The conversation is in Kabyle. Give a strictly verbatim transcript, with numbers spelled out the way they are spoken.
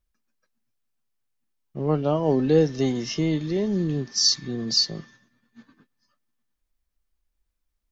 Walaɣ ula d tilin n tesla-nsen.